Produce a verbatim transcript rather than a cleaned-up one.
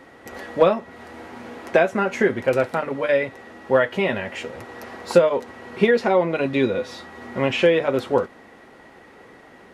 Well, that's not true, because I found a way where I can actually. So here's how I'm going to do this. I'm going to show you how this works.